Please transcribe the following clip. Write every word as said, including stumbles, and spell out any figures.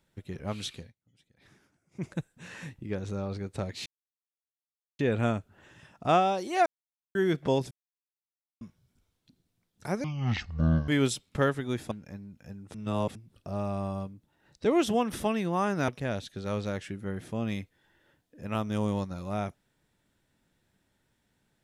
Okay, I'm just kidding. I'm just kidding. You guys thought I was gonna talk shit, shit huh? Uh, yeah, I agree with both. I think the movie was perfectly fun and and enough. Um, there was one funny line in that cast because I was actually very funny, and I'm the only one that laughed.